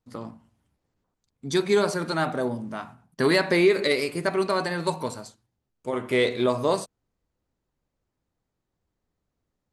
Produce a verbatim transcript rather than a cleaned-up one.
Todo. Yo quiero hacerte una pregunta. Te voy a pedir, eh, que esta pregunta va a tener dos cosas, porque los dos